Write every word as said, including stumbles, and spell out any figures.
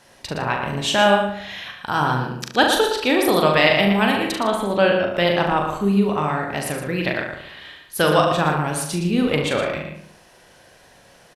to that in the show. Um, let's switch gears a little bit, and why don't you tell us a little bit about who you are as a reader? So what genres do you enjoy?